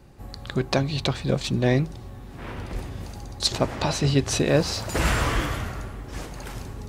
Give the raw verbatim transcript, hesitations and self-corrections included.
Gut, dann gehe ich doch wieder auf die Lane. Jetzt verpasse ich hier C S.